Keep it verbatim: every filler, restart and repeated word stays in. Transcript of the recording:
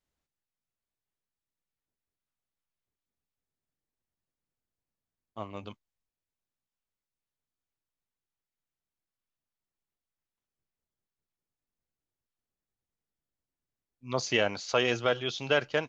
Anladım. Nasıl yani? Sayı ezberliyorsun derken